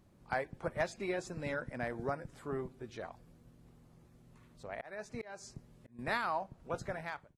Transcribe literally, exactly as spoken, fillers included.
I put S D S in there, and I run it through the gel. So I add S D S, and now what's going to happen?